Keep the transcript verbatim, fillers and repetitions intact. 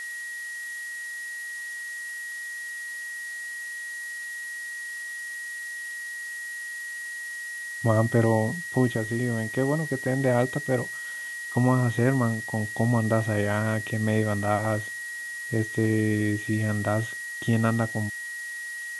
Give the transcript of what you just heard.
Man, pero pucha, sí, man, qué bueno que estén de alta, pero ¿cómo vas a hacer, man? ¿Con cómo andas allá? ¿Qué medio andas? Este, si andas, ¿quién anda con?